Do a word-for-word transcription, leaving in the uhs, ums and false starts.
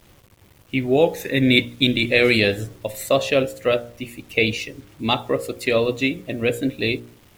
He works in the, in the areas of social stratification, macro-sociology, and recently,